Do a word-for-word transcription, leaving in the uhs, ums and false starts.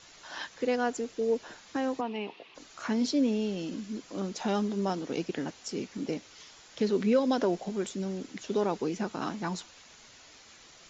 그래가지고 하여간에 간신히 어, 자연분만으로 아기를 낳지. 근데 계속 위험하다고 겁을 주는 주더라고 의사가 양수